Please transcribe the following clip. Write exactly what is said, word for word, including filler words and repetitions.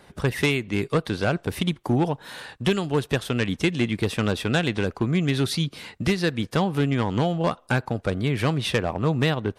préfet des Hautes-Alpes, Philippe Cour, de nombreuses personnalités de l'éducation nationale et de la commune, mais aussi des habitants venus en nombre accompagner Jean-Michel Arnaud, maire de